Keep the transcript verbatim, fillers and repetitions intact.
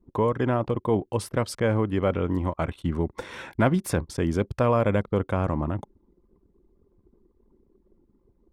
koordinátorkou Ostravského divadelního archivu. Navíc se jí zeptala redaktorka Romana